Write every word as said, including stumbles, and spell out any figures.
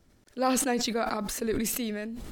Last night she got absolutely steaming.